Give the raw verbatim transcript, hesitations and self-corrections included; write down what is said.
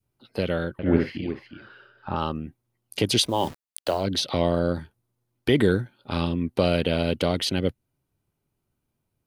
that are that with, are you. with you. Um, kids are small. Dogs are bigger, um, but uh, dogs can have a